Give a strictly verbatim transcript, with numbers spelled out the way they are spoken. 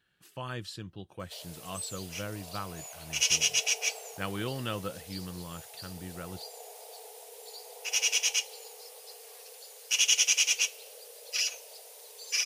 Five simple questions are so very valid and important. Now, we all know that a human life can be relative.